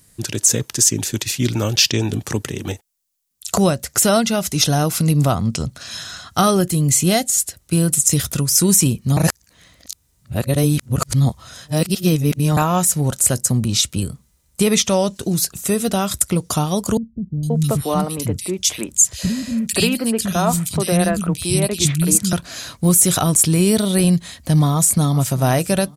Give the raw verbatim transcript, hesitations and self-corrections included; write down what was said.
und Rezepte sind für die vielen anstehenden Probleme. Gut, die Gesellschaft ist laufend im Wandel. Allerdings jetzt bildet sich daraus heraus noch Graswurzeln zum Beispiel. Die besteht aus fünfundachtzig Lokalgruppen, vor allem in der Deutschschweiz. Die treibende Kraft von dieser Gruppierung ist Britta, die sich als Lehrerin den Massnahmen verweigert